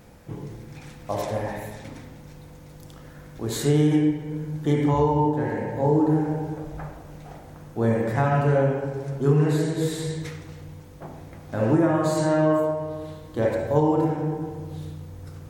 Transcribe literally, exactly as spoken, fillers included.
of death. We see people getting older. We encounter illnesses, and we ourselves get older.